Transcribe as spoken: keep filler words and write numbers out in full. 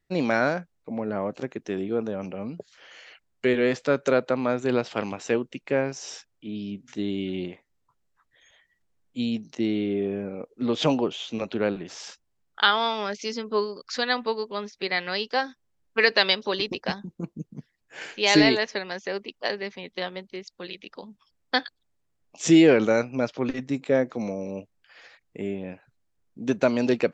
animada, como la otra que te digo de Undone, pero esta trata más de las farmacéuticas y de, y de los hongos naturales. Ah, sí, es un poco, suena un poco conspiranoica, pero también política. Si habla de Sí, las farmacéuticas, definitivamente es político. sí, ¿verdad? Más política como eh, de, también del